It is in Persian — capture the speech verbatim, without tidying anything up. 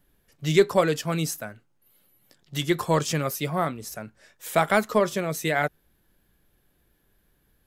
دیگه کالج ها نیستن، دیگه کارشناسی ها هم نیستن، فقط کارشناسی ارز